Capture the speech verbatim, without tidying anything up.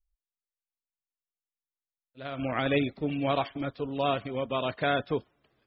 السلام عليكم ورحمة الله وبركاته.